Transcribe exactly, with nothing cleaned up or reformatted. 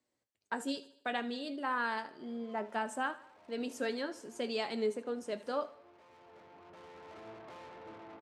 Así, para mí, la, la casa de mis sueños sería en ese concepto